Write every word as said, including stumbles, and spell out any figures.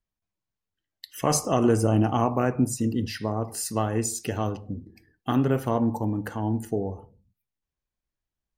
Fast alle seine Arbeiten sind in Schwarz-Weiß gehalten, andere Farben kommen kaum vor.